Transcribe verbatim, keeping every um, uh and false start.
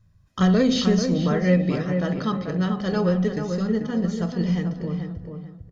Aloysius huma r-rebbieħa tal-kampjonat tal-ewwel diviżjoni tan-nisa fil-handball.